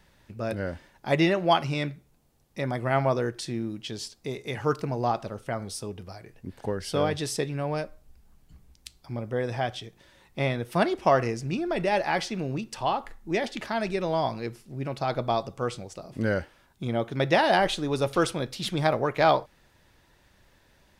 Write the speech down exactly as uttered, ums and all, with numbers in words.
But yeah. I didn't want him and my grandmother to just, it, it hurt them a lot that our family was so divided. Of course. So yeah. I just said, you know what? I'm going to bury the hatchet. And the funny part is, me and my dad, actually, when we talk, we actually kind of get along if we don't talk about the personal stuff. Yeah. You know, because my dad actually was the first one to teach me how to work out.